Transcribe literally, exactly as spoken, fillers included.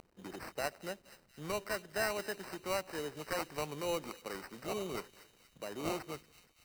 бестактно, но когда вот эта ситуация возникает во многих произведениях, болезнь,